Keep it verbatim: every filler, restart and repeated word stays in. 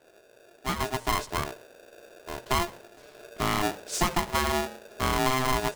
One of the first one. Okay? And secondly, uh,